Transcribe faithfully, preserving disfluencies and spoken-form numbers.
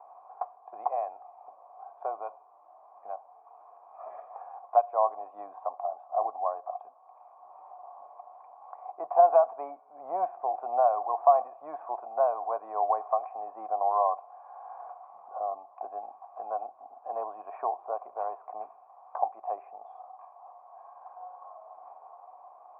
to the N, so that, you know, that jargon is used sometimes. I wouldn't worry about it. It turns out to be useful to know, we'll find it's useful to know whether your wave function is even or odd. Um, that in, in then enables you to short circuit various computations.